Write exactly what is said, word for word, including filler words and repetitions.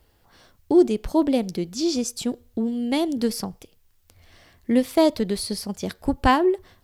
ou des problèmes de digestion ou même de santé. Le fait de se sentir coupable